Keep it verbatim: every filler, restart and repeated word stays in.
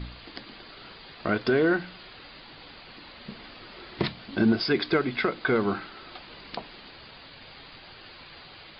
right there, and the six thirty truck cover.